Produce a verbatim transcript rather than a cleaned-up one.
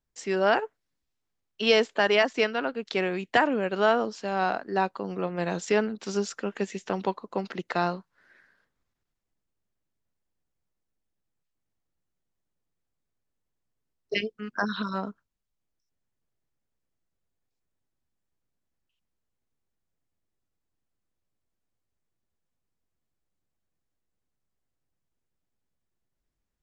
ciudad y estaría haciendo lo que quiero evitar, ¿verdad? O sea, la conglomeración. Entonces creo que sí está un poco complicado. Sí. Ajá.